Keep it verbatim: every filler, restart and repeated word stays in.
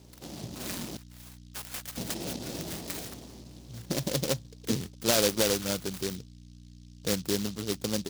Claro, claro, no, te entiendo. Te entiendo perfectamente.